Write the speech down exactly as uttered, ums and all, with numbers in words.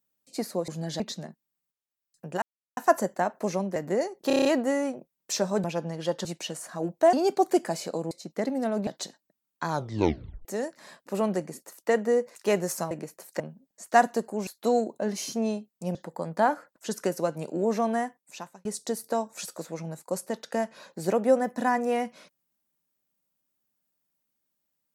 ścisłości różne rzeczy. Dla faceta porządek wtedy, kiedy przechodzi ma żadnych rzeczy przez chałupę i nie potyka się o różności terminologii rzeczy. A dla porządek jest wtedy, kiedy są jest w tym starty kurz, stół lśni, nie ma po kątach, wszystko jest ładnie ułożone, w szafach jest czysto, wszystko złożone w kosteczkę, zrobione pranie.